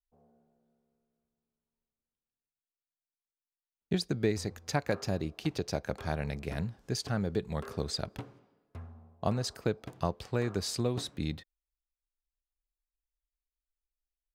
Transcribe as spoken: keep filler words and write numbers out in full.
Here's the basic Takatari Kitataka pattern again, this time a bit more close-up. On this clip, I'll play the slow speed